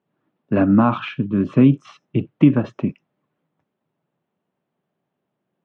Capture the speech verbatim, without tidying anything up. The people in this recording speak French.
La marche de Zeitz est dévastée.